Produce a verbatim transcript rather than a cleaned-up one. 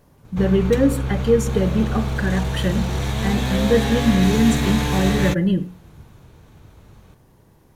The rebels accused Deby of corruption and embezzling millions in oil revenue.